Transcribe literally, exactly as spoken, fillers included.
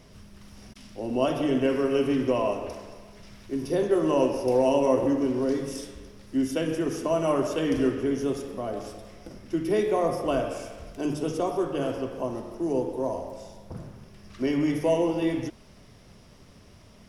Almighty and ever-living God, in tender love for all our human race, you sent your Son, our Savior, Jesus Christ, to take our flesh and to suffer death upon a cruel cross. May we follow the